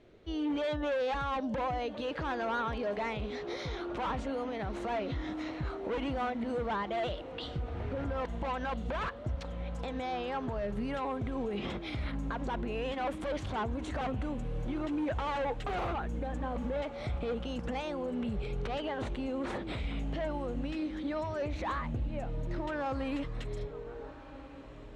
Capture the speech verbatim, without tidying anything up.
Little young boy get caught around your game. Before I shoot him in the face. What you gonna do about that? Pull up on the block. And man, young boy, if you don't do it, I'm not being in no face class. What you gonna do? You gonna be all uh, no, no, man. They keep playing with me. They ain't got no skills. Play with me. You only shot. Yeah. Come on, league.